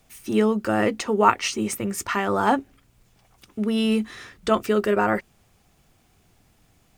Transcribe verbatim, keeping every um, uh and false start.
feel good to watch these things pile up. We don't feel good about our